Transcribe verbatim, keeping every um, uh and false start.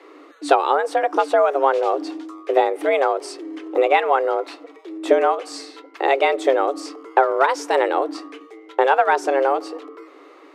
So I'll insert a cluster with one note, then three notes, and again one note, two notes, again two notes, a rest and a note, another rest and a note,